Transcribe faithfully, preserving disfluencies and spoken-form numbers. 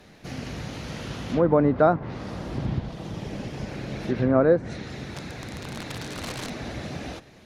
Muy bonita. Sí, señores.